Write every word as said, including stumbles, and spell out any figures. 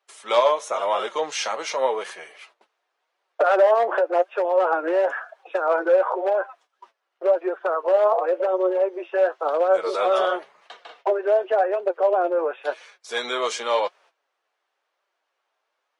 فلا سلام علیکم، شب شما بخیر. سلام خدمت شما و همه شنونده‌های خوب رادیو سبا. آقای زمانی بیشه فرامرز، امیدوارم که ایام به کام همه باشه. زنده باشین آقا.